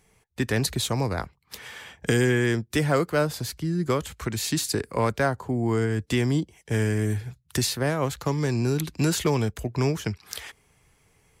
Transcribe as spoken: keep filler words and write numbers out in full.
det danske sommervejr. Øh, det har jo ikke været så skide godt på det sidste, og der kunne øh, D M I øh, desværre også komme med en ned, nedslående prognose.